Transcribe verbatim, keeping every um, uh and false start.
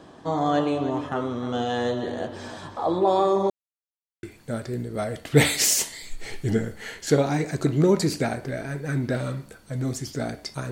آل محمد الله. Not in the right place, you know. So I, I could notice that, and, and um, I noticed that.